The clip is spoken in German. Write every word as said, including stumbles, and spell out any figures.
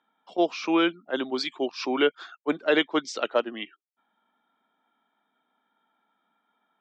Hochschulen, eine Musikhochschule und eine Kunstakademie.